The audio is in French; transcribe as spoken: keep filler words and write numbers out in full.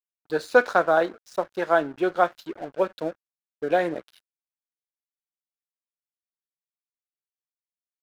De ce travail sortira une biographie en breton de Laënnec.